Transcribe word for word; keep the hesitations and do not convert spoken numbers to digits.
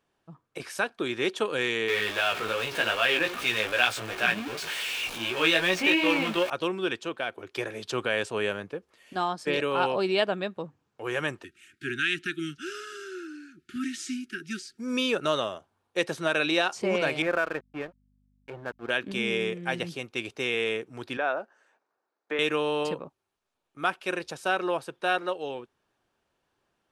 Oh. Exacto, y de hecho, eh, la protagonista, la Violet, tiene brazos Ujú. metálicos y obviamente todo el Sí. mundo a todo el mundo le choca, a cualquiera le choca eso, obviamente, No, sí, ah, pero hoy día también, po. obviamente, pero nadie está como: "¡Ah! Pobrecita, Dios mío". No, no, esta es una realidad, hubo una Sí. guerra recién, es natural que haya Mm. gente que esté mutilada, Sí, pero po. más que rechazarlo, aceptarlo o